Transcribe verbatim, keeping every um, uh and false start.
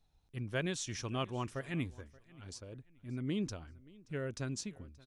"In Venice you shall not want for anything," I said. "In the meantime, here are ten sequins."